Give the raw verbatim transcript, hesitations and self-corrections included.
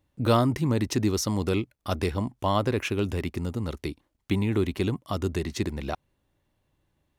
ഗാന്ധി മരിച്ച ദിവസം മുതൽ അദ്ദേഹം പാദരക്ഷകൾ ധരിക്കുന്നത് നിർത്തി, പിന്നീട് ഒരിക്കലും അത് ധരിച്ചിരുന്നില്ല.